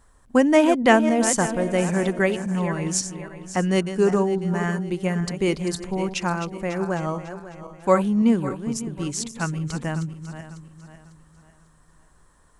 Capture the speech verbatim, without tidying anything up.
When they had done their supper, they heard a great noise, and the good old man began to bid his poor child farewell, for he knew it was the beast coming to them.